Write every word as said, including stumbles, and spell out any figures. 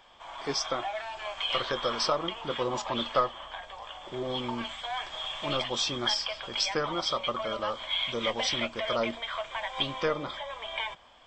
esta tarjeta de Sarren le podemos conectar un, unas bocinas externas aparte de la, de la bocina que trae interna.